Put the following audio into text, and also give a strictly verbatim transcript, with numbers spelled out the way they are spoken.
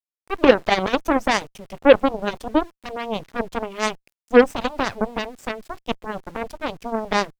Phát biểu tại lễ trao giải, Chủ tịch huyện Minh Hòa cho biết năm hai nghìn không trăm mười hai, dưới sự lãnh đạo đúng đắn, sáng suốt, kịp thời của Ban Chấp hành Trung ương Đảng,